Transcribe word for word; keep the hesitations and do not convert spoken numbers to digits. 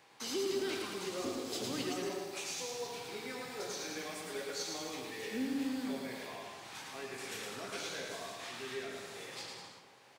縮んでない感じがすごいですね。微妙には縮んでますけど、やっぱり締まるんで、表面があれですけど、中自体は入れれなくて。